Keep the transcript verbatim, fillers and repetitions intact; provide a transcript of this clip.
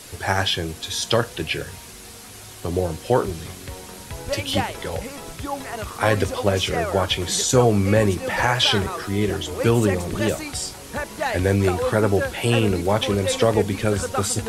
passion to start the journey, but more importantly, to keep it going. I had the pleasure of watching so many passionate creators building on E O S, and then the incredible pain of watching them struggle because the